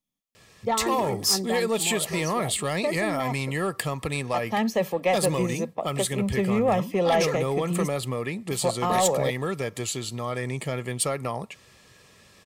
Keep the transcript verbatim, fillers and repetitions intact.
Oh, yeah, let's just be honest, right? Doesn't yeah, matter. I mean, you're a company like Asmodee. I'm just going to pick on them. I, feel like I know I no one from Asmodee. This is a disclaimer that this is not any kind of inside knowledge.